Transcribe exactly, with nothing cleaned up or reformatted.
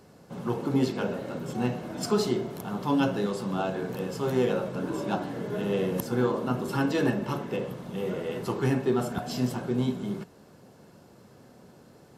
ロックミュージカルだったんですね。少しあのとんがった要素もある、えー、そういう映画だったんですが、えー、それをなんとさんじゅうねん経って、えー、続編といいますか新作に